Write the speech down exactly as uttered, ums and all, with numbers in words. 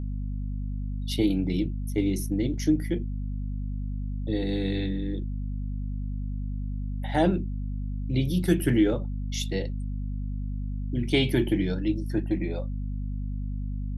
şeyindeyim, seviyesindeyim. Çünkü eee, hem ligi kötülüyor, işte ülkeyi kötülüyor, ligi kötülüyor.